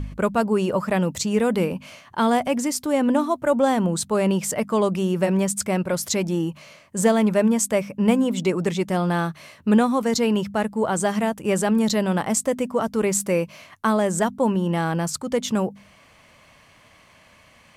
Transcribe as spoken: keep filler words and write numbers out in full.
Propagují ochranu přírody, ale existuje mnoho problémů spojených s ekologií ve městském prostředí. Zeleň ve městech není vždy udržitelná. Mnoho veřejných parků a zahrad je zaměřeno na estetiku a turisty, ale zapomíná na skutečnou